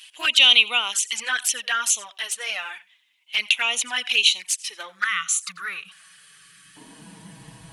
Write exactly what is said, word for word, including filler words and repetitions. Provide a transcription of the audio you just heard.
Poor Johnny Ross is not so docile as they are, and tries my patience to the last degree.